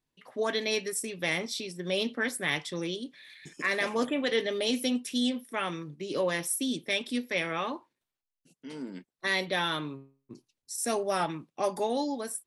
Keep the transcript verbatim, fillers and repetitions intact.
coordinate this event. She's the main person, actually. And I'm working with an amazing team from the O S C. Thank you, Pharaoh. Mm. And um, so um, our goal was